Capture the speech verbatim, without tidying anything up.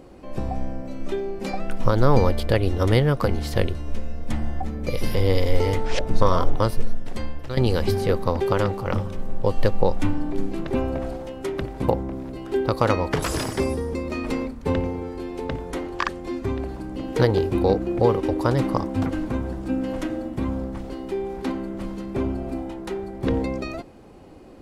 穴を開けたり滑らかにしたり。えー、まあまず何が必要かわからんから追ってこう。お、宝箱。何？ごゴール、お金か。